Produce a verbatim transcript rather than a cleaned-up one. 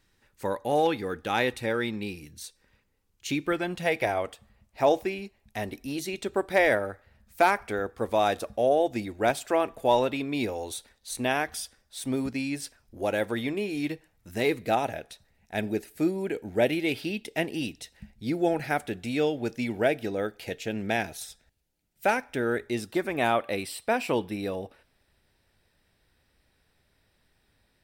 for all your dietary needs. Cheaper than takeout, healthy, and easy to prepare, Factor provides all the restaurant-quality meals, snacks, smoothies, whatever you need, they've got it. And with food ready to heat and eat, you won't have to deal with the regular kitchen mess. Factor is giving out a special deal